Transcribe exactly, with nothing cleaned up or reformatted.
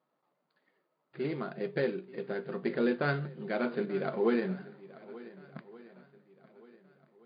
Klima epel eta tropikaletan garatzen dira hoberen.